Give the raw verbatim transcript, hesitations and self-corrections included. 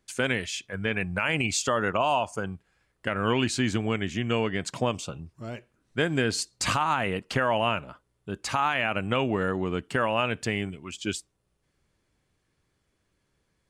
finish. And then in ninety started off and got an early season win, as you know, against Clemson. Right. Then this tie at Carolina, the tie out of nowhere with a Carolina team that was just